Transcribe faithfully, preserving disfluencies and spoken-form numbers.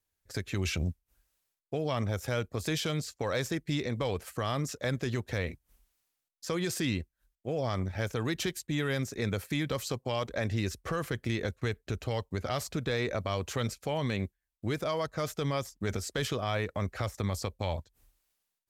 execution. Rowan has held positions for S A P in both France and the U K. So you see, Rowan has a rich experience in the field of support, and he is perfectly equipped to talk with us today about transforming with our customers with a special eye on customer support.